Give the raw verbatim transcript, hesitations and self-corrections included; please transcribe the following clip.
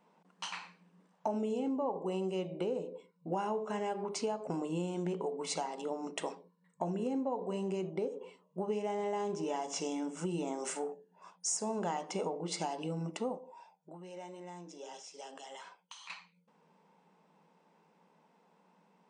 Omuyembe ogwengedde gwawukana gutya ku muyembe ogukyali omuto? Omuyembe ogwengedde gubeera na langi ya kyenvu yenvu so ng'ate ogukyali omuto gubeera ne langi ya kiragala.